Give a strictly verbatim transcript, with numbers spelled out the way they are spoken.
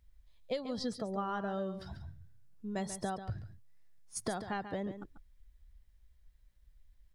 it was, it was just, just a lot, lot of messed, messed up, up stuff happened.